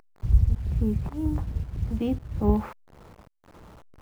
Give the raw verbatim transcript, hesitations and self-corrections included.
Едим цветов.